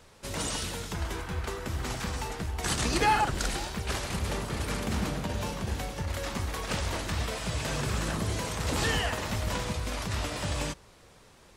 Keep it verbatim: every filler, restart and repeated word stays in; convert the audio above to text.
Speed up!